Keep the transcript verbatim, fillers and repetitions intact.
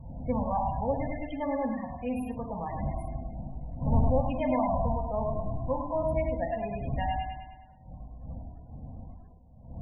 デモは暴力的なものに発展することもあります。この抗議デモはもともと香港政府が提示した